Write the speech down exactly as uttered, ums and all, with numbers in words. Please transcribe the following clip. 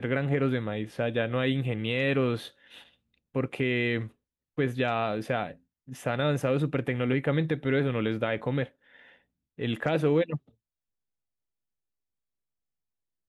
granjeros de maíz, o sea, ya no hay ingenieros, porque pues ya, o sea, están avanzados súper tecnológicamente, pero eso no les da de comer. El caso, bueno,